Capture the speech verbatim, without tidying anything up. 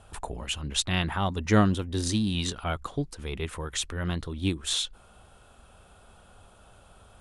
of course, understand how the germs of disease are cultivated for experimental use.